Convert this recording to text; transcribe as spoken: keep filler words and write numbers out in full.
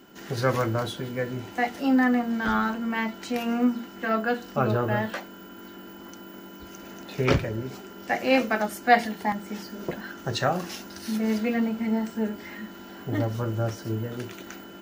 जबरदस्त हुई है जी। तो इन्होंने नाल मैचिंग जॉगर ठीक है जी। तो एक बड़ा स्पेशल फैंसी सूट है। अच्छा बेबी ने निकाला सूट जबरदस्त हुई है जी।